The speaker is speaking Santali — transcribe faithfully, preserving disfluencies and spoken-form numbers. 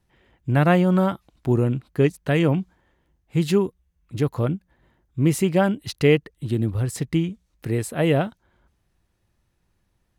ᱱᱟᱨᱟᱭᱚᱱᱟᱜ ᱯᱩᱨᱚᱱ ᱠᱟᱹᱪ ᱛᱟᱭᱚᱢ ᱦᱤᱡᱩᱜ ᱡᱚᱠᱷᱚᱱ ᱢᱤᱥᱤᱜᱟᱱ ᱥᱴᱮᱴ ᱤᱭᱩᱱᱤᱵᱷᱟᱨᱥᱤᱴᱤ ᱯᱨᱮᱥ ᱟᱭᱟᱜ